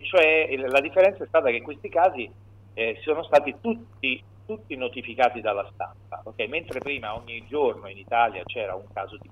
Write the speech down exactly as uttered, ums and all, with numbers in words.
cioè la differenza è stata che questi casi eh, sono stati tutti, tutti notificati dalla stampa, okay? Mentre prima ogni giorno in Italia c'era un caso di